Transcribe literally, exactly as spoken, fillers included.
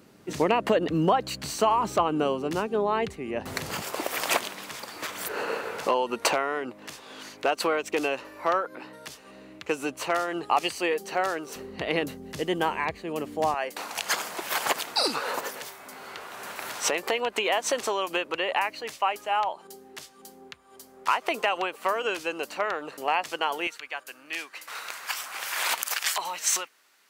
We're not putting much sauce on those, I'm not gonna lie to you. Oh, the turn. That's where it's gonna hurt. Because the turn, obviously it turns, and it did not actually want to fly. Same thing with the Essence a little bit, but it actually fights out. I think that went further than the turn. Last but not least, we got the Nuke. Oh, I slipped